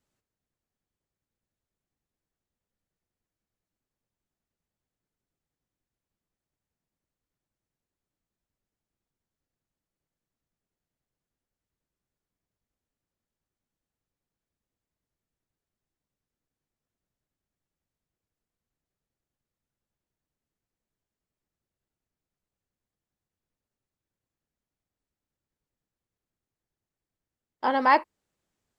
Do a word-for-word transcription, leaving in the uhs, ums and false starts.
انا معاك